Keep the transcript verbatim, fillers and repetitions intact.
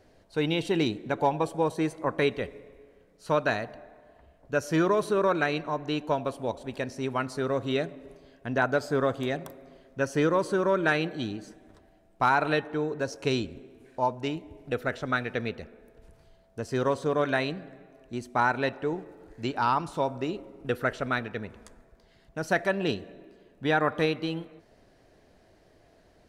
So initially the compass box is rotated so that the zero zero line of the compass box, we can see one zero here and the other zero here. The zero zero line is parallel to the scale of the deflection magnetometer. The zero zero line is parallel to the arms of the deflection magnetometer. Now secondly, we are rotating